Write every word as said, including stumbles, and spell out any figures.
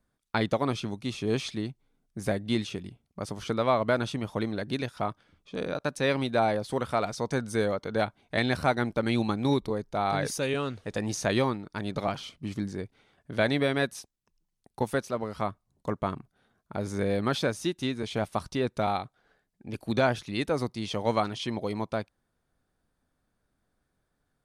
היתרון השיווקי שיש לי זה הגיל שלי. בסופו של דבר, הרבה אנשים יכולים להגיד לך שאתה צעיר מדי, אסור לך לעשות את זה, או אתה יודע, אין לך גם את המיומנות או את הניסיון, את הניסיון הנדרש בשביל זה. ואני באמת קופץ לבריכה כל פעם. אז uh, מה שעשיתי זה שהפכתי את הנקודה השלילית הזאת, שרוב האנשים רואים אותה